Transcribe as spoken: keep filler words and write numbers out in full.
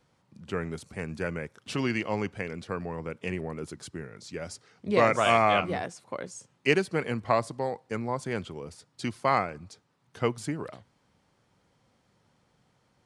during this pandemic, truly the only pain and turmoil that anyone has experienced, yes? Yes, but, right, um, yeah. yes, of course. It has been impossible in Los Angeles to find Coke Zero.